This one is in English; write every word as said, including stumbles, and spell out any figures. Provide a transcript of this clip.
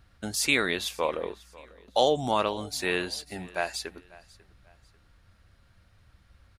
and series followed. All modeling is in passive.